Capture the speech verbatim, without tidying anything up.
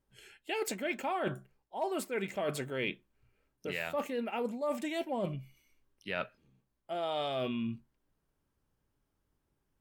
Yeah, it's a great card. All those thirty cards are great. They're yeah. fucking... I would love to get one. Yep. Um...